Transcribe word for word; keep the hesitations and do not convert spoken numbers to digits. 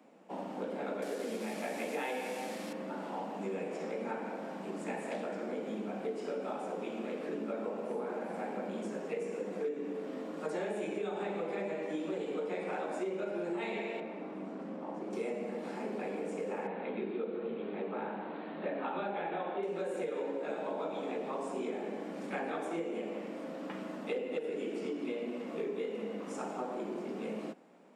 คนไข้เราก็จะเป็นยังไงการหายใจหอบเหนื่อยใช่ไหมครับอีกแสนแสนเราจะไม่ดีมันเป็นเชื้อต่อสวิงไม่ขึ้นก็ลงเพราะว่าการวันนี้สเตรสเกิดขึ้นเพราะฉะนั้นสิ่งที่เราให้คนไข้ทันทีเมื่อเห็นคนไข้ขาดออกซิเจนก็คือให้ออกซิเจนให้ไปอย่าเสียดายให้หยุดหยุดไม่มีใครว่าแต่ถามว่าการออกซิเจนเมื่อเซลล์บอกว่ามีไฮพ็อกเซียการออกซิเจนเนี่ยเป็น effective treatment หรือเป็น supportive treatment